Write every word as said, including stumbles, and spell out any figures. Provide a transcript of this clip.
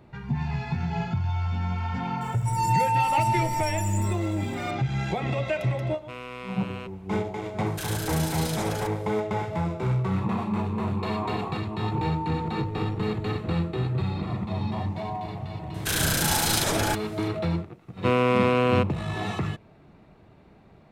Yo en nada te ofendo cuando te propongo.